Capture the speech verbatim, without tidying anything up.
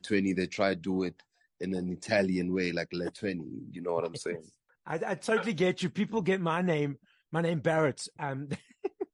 twenty, they try to do it in an Italian way, like Le twenty. You know what I'm saying? I, I totally get you. People get my name, my name Barrett. Um,